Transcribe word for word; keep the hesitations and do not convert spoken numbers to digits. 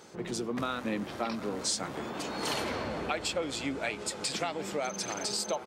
because of a man named Vandal Savage. I chose U eight to travel throughout time, to stop